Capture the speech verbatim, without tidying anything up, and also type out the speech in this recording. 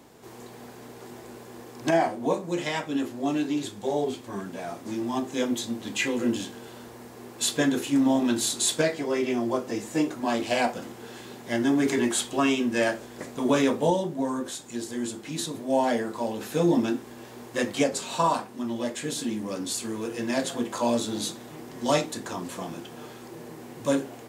Now, what would happen if one of these bulbs burned out? We want them to, the children to spend a few moments speculating on what they think might happen. And then we can explain that the way a bulb works is there's a piece of wire called a filament that gets hot when electricity runs through it, and that's what causes light to come from it. But